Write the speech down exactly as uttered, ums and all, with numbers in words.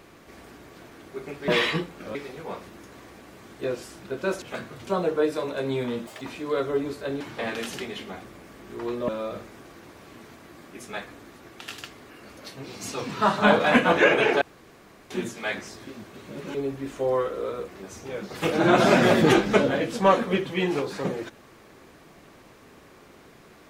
We can create a new one. Yes, the test runner based on N unit. If you ever used N unit and it's Finnish Mac, you will know uh, it's Mac. So I, I it's Max. Unit before. Uh, yes. Yes. It's Mac with Windows on it.